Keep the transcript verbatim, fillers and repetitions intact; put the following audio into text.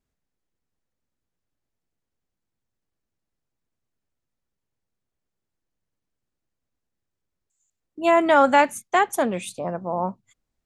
Yeah, no, that's that's understandable.